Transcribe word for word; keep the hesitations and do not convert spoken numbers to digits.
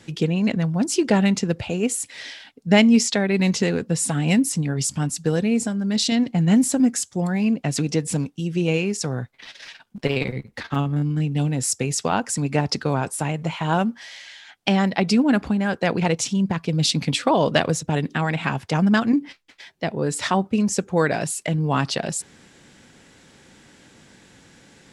beginning. And then once you got into the pace, then you started into the science and your responsibilities on the mission, and then some exploring as we did some E V As, or they're commonly known as spacewalks. And we got to go outside the hab. And I do want to point out that we had a team back in Mission Control that was about an hour and a half down the mountain that was helping support us and watch us.